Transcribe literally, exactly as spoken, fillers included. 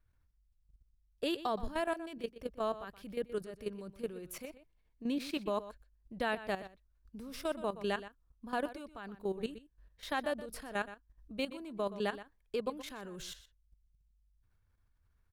এই অভয়ারণ্যে দেখতে পাওয়া পাখিদের প্রজাতির মধ্যে রয়েছে নিশি বক, ডার্টার, ধূসর বগলা, ভারতীয় পানকৌড়ি, সাদা দোছারা, বেগুনি বগলা এবং সারস।